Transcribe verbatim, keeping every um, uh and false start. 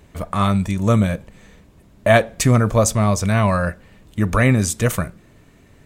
on the limit at two hundred plus miles an hour, your brain is different.